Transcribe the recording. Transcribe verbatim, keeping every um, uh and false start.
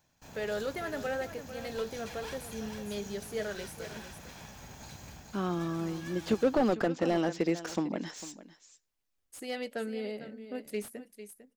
Pero la última temporada que tiene, la última parte, sí medio cierra la historia. Ay, me choca cuando cancelan las series que son buenas. Sí, a mí también. Sí, a mí también. Muy triste. Muy triste.